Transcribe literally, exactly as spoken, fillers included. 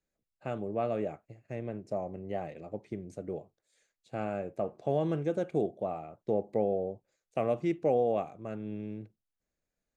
ถ้าสมมติว่าเราอยากให้มันจอมันใหญ่แล้วก็พิมพ์สะดวกใช่แต่เพราะว่ามันก็จะถูกกว่าตัวโปรสำหรับพี่โปรอ่ะมัน